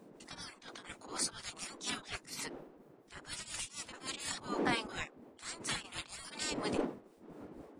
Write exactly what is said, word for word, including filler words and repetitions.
이거는とても高層で人気を博す ダブリューシーダブリュー 法会後は現在のリングネームで